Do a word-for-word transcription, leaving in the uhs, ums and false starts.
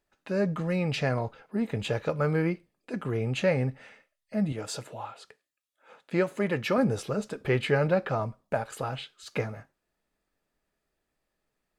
The Green Channel, where you can check out my movie, The Green Chain, and Joseph Wosk. Feel free to join this list at patreon.com backslash scanner.